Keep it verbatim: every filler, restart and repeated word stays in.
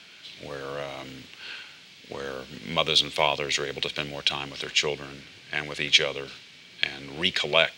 where, um, where mothers and fathers are able to spend more time with their children and with each other and recollect